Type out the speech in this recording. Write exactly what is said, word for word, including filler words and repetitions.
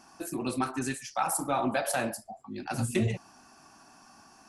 oder es macht dir sehr viel Spaß sogar, und Webseiten zu programmieren. Also finde